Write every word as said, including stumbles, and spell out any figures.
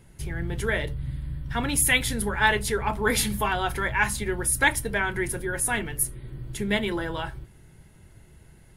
here in Madrid. How many sanctions were added to your operation file after I asked you to respect the boundaries of your assignments? Too many, Layla.